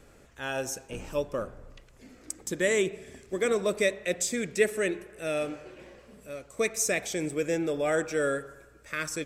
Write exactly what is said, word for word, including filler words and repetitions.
as a helper. Today, we're going to look at, at two different um, uh, quick sections within the larger passage